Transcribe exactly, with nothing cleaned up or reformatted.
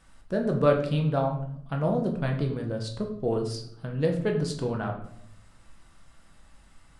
Then the bird came down, and all the twenty millers took poles and lifted the stone up.